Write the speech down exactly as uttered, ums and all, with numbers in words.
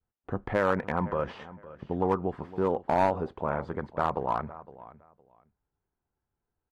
Prepare an ambush. The Lord will fulfill all his plans against Babylon.